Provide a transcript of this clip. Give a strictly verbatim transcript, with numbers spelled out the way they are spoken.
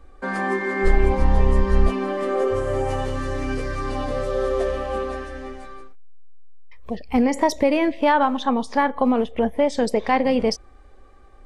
Pues en esta experiencia vamos a mostrar cómo los procesos de carga y descarga